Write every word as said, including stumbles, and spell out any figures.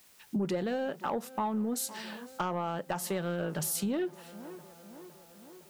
Modelle aufbauen muss. Aber das wäre das Ziel.